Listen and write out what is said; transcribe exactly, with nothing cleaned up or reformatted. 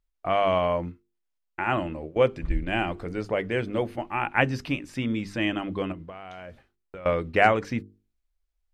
Um, I don't know what to do now because it's like there's no fun. I, I just can't see me saying I'm going to buy the Galaxy